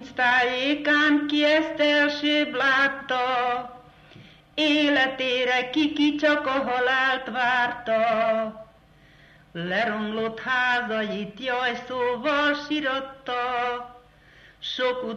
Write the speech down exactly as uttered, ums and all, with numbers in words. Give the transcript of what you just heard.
Sztájékán ki Eszter látta, életére ki-ki csak a halált várta. Leromlott házait jaj szóval síratta, sok